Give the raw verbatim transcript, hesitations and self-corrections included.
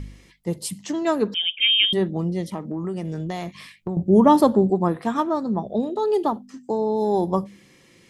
내 집중력이 뭔지 잘 모르겠는데 몰아서 보고 막 이렇게 하면은 막 엉덩이도 아프고 막